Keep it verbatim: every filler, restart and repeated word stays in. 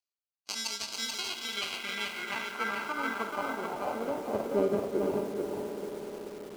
Amb el descens de la població en el Irak comença la importació de fibra per a producció.